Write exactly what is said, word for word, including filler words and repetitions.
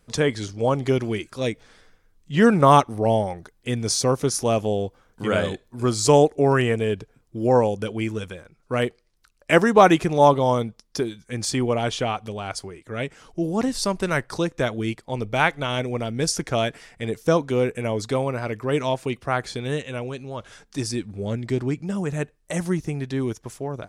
it takes is one good week. Like, you're not wrong in the surface level, you right. know, result-oriented world that we live in, right? Everybody can log on to and see what I shot the last week, right? Well, what if something I clicked that week on the back nine when I missed the cut and it felt good and I was going, I had a great off week practicing in it and I went and won? Is it one good week? No, it had everything to do with before that.